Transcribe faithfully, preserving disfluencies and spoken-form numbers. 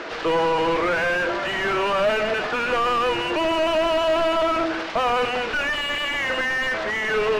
Sore siwan slumber and dream if you